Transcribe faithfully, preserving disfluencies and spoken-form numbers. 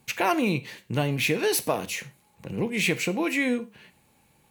Nóżkami, daj mi się wyspać. Ten drugi się przebudził